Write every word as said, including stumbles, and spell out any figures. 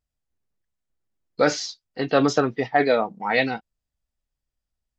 بس انت مثلا في حاجه معينه